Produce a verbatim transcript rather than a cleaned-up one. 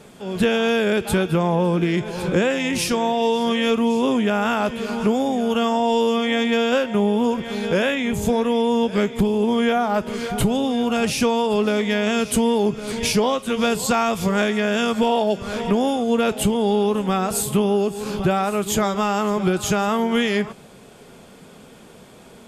تدالی ای شوی رویت نور آیه نور ای فروغ کویت تور شعله تور شد به صفحه باغ نور تور مستور در چمن به چمین